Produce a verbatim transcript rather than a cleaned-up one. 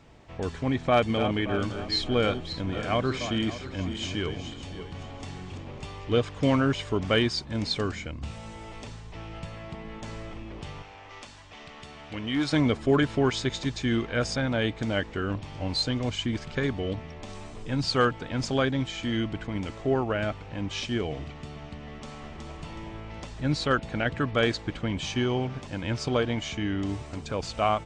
or twenty-five millimeter slit in the outer sheath and shield. Lift corners for base insertion. When using the forty-four sixty-two S N A connector on single sheath cable, insert the insulating shoe between the core wrap and shield. Insert connector base between shield and insulating shoe until stop